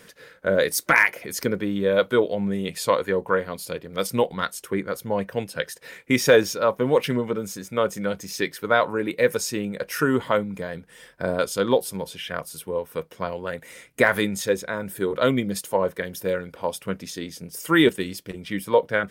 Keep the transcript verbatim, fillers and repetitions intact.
Uh, it's back. It's going to be uh, built on the site of the old Greyhound Stadium. That's not Matt's tweet. That's my context. He says, I've been watching Wimbledon since nineteen ninety-six without really ever seeing a true home game. Uh, so lots and lots of shouts as well for Plough Lane. Gavin says Anfield only missed five games there in the past twenty seasons, three of these being due to lockdown.